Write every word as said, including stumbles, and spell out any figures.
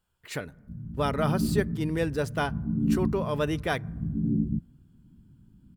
क्षण वा रहस्य किनमेल जस्ता छोटो अवधिका